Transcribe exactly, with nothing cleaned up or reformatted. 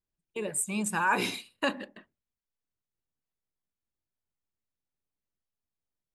assim, sabe?